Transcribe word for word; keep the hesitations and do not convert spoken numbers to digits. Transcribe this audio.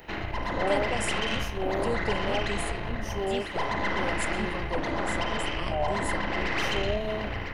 Capacité d'automatisation différentes qui vont donner naissance à des emplois.